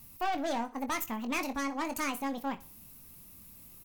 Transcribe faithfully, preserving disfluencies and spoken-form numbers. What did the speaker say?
forward wheel of the boxcar had mounted upon one of the ties thrown before it.